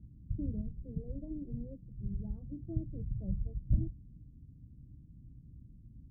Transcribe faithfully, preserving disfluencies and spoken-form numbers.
student to Leiden University, where he taught his first lesson.